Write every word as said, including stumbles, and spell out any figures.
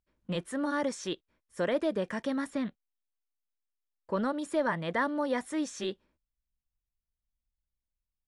熱もあるし、それで出かけません。この店は値段も安いし、